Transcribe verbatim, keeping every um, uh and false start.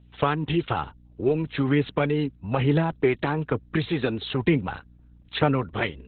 फान्टिफा वोङ चुवेज पनि महिला petanque precision सुटिङमा छनौट भइन्।